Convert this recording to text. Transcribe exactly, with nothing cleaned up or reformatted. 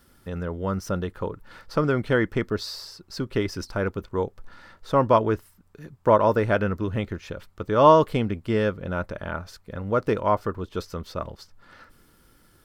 in their one Sunday coat. Some of them carried paper s- suitcases tied up with rope. Some brought with brought all they had in a blue handkerchief, but they all came to give and not to ask, and what they offered was just themselves.